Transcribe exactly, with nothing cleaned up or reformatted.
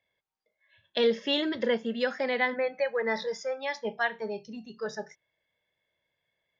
El film recibió generalmente buenas reseñas de parte de críticos occidentales.